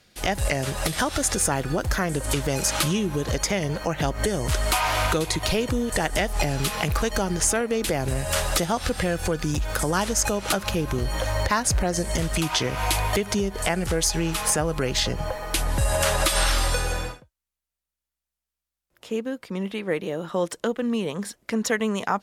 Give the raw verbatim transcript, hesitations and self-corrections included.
F M and help us decide what kind of events you would attend or help build. Go to k b o dot f m and click on the survey banner to help prepare for the Kaleidoscope of K B O, Past, Present, and Future fiftieth Anniversary Celebration. K B O Community Radio holds open meetings concerning the